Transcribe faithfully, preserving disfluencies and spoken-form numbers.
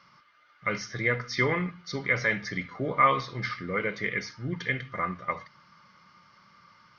Als Reaktion zog er sein Trikot aus und schleuderte es wutentbrannt auf die Straße.